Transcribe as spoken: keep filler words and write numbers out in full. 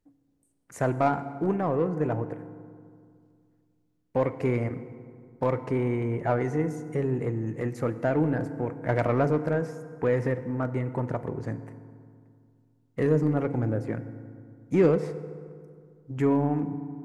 salva una o dos de la otra. Porque, porque a veces el, el, el soltar unas por agarrar las otras puede ser más bien contraproducente. Esa es una recomendación. Y dos, yo